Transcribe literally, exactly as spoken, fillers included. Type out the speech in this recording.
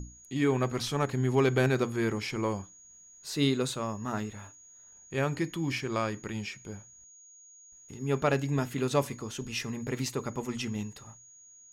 Io una persona che mi vuole bene davvero ce l'ho. Sì, lo so, Mayra. E anche tu ce l'hai, principe. Il mio paradigma filosofico subisce un imprevisto capovolgimento.